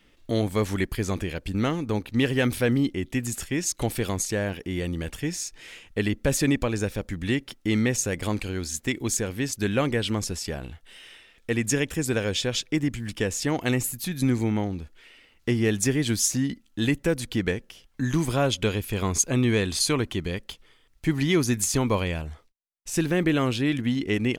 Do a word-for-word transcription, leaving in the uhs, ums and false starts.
On va vous les présenter rapidement. Donc, Myriam Fahmy est éditrice, conférencière et animatrice. Elle est passionnée par les affaires publiques et met sa grande curiosité au service de l'engagement social. Elle est directrice de la recherche et des publications à l'Institut du Nouveau Monde. Et elle dirige aussi L'État du Québec, l'ouvrage de référence annuel sur le Québec, publié aux éditions Boréal. Sylvain Bélanger, lui, est né